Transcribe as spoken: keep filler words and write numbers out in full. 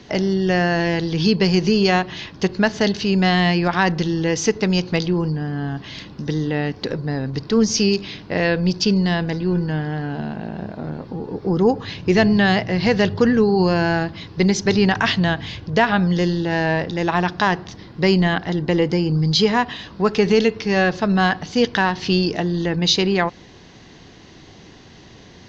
الهبة هذه تتمثل فيما يعادل ستمئة مليون بالتونسي، مئتين مليون أورو. إذن هذا الكل بالنسبة لنا احنا دعم للعلاقات بين البلدين من جهة، وكذلك فما ثقة في المشاريع.